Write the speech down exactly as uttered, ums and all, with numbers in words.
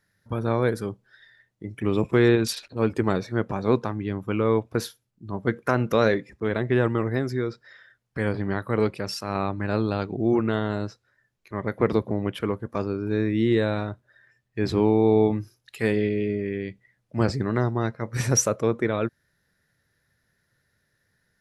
pasado eso. Incluso pues la última vez que me pasó también fue lo, pues no fue tanto de que tuvieran que llevarme a urgencias, pero sí me acuerdo que hasta meras lagunas, que no recuerdo como mucho lo que pasó ese día, eso que como así en una hamaca, pues hasta todo tirado al